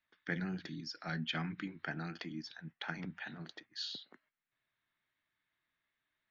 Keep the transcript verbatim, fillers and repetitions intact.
penalties are jumping penalties and time penalties.